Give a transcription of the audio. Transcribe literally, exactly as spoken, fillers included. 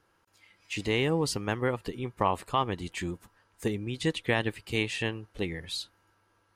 Judeo was a member of the improv comedy troupe The Immediate Gratification Players.